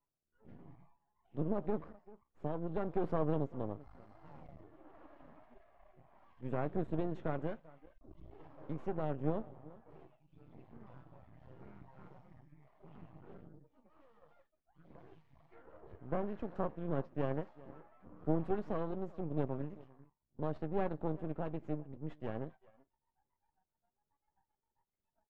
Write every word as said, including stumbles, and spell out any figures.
Durmak yok. Saldıracağım ki o saldıramasın bana. Güzel, köşesi beni çıkardı. İkisi de harcıyor. Bence çok tatlı bir maçtı yani. Kontrolü sağladığımız için bunu yapabildik. Maçta bir yerde kontrolü kaybetseydik bitmişti yani.